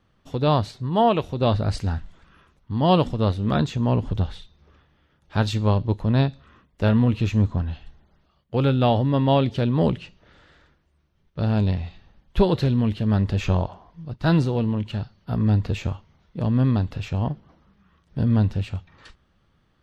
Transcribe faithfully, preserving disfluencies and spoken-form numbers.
خداست، مال خداست، اصلا مال خداست. من چه؟ مال خداست، هرچی باید بکنه در ملکش میکنه. قل اللهم مالک الملک، بله، تؤتی الملک من تشاء و تنزع الملک من تشاء یا من من تشاء من من تشاء.